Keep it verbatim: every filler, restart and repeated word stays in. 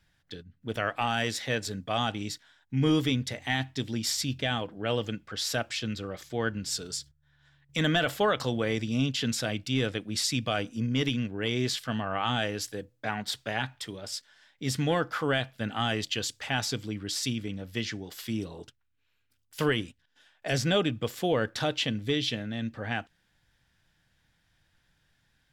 with our eyes, heads, and bodies moving to actively seek out relevant perceptions or affordances. In a metaphorical way, the ancients' idea that we see by emitting rays from our eyes that bounce back to us is more correct than eyes just passively receiving a visual field. Three, as noted before, touch and vision, and perhaps